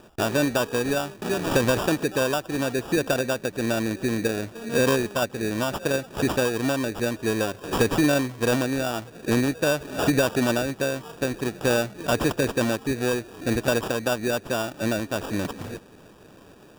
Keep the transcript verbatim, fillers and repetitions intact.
Avem datoria să versăm câte o lacrimă de fiecare dată când ne amintim de eroii patriei noastre și să urmăm exemplul lor. Să ținem România unită și de acum înainte, pentru că acesta este motivul pentru care s-a dat viața înaintașii noștri.